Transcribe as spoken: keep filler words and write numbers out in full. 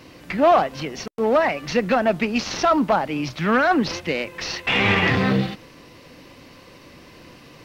gorgeous legs are gonna be somebody's drumsticks.